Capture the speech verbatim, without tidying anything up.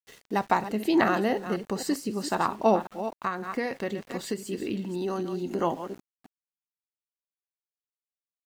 La parte finale del possessivo sarà ho anche per il possessivo il mio libro.